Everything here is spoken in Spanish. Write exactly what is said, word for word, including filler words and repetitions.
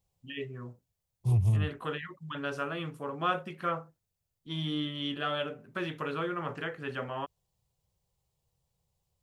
colegio. En Ujú. el colegio como en la sala de informática y la verdad, pues y por eso hay una materia que se llamaba